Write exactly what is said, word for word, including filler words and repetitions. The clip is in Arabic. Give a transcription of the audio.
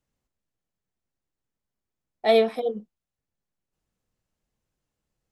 ايوه حلو.